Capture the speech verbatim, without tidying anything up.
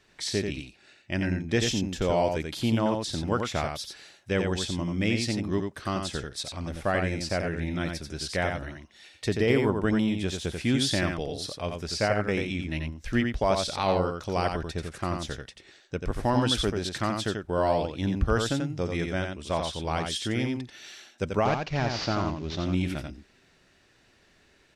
City. And in addition to all the keynotes and workshops, there were some amazing group concerts on the Friday and Saturday nights of this gathering. Today, we're bringing you just a few samples of the Saturday evening, three-plus hour collaborative concert. The performers for this concert were all in person, though the event was also live-streamed. The broadcast sound was uneven.